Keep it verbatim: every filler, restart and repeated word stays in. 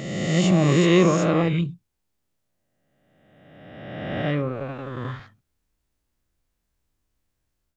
شوف ايوه